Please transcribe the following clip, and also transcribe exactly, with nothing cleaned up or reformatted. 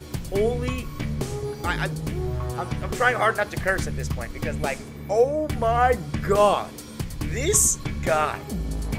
Holy, I, I, I'm, I'm trying hard not to curse at this point because, like, oh my god, this guy